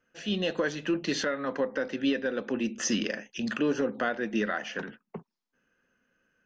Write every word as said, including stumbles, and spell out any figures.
Alla fine quasi tutti saranno portati via dalla polizia, incluso il padre di Rachel.